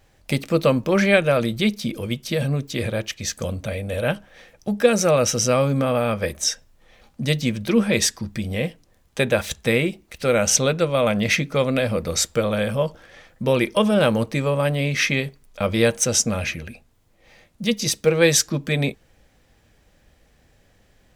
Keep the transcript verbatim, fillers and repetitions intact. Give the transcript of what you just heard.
Keď potom požiadali deti o vytiahnutie hračky z kontajnera, ukázala sa zaujímavá vec. Deti v druhej skupine, teda v tej, ktorá sledovala nešikovného dospelého, boli oveľa motivovanejšie a viac sa snažili. Deti z prvej skupiny